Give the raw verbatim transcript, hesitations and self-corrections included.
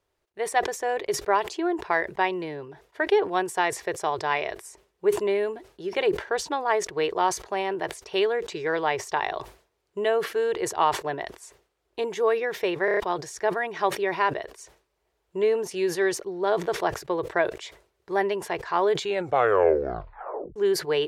This episode is brought to you in part by Noom. Forget one-size-fits-all diets. With Noom, you get a personalized weight loss plan that's tailored to your lifestyle. No food is off-limits. Enjoy your favorite while discovering healthier habits. Noom's users love the flexible approach, blending psychology and bio. Lose weight